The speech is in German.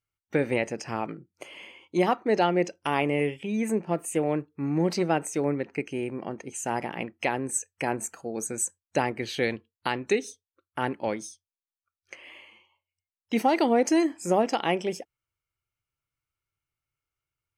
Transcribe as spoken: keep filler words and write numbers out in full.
bewertet haben. Ihr habt mir damit eine Riesenportion Motivation mitgegeben und ich sage ein ganz, ganz großes Dankeschön an dich, an euch. Die Folge heute sollte eigentlich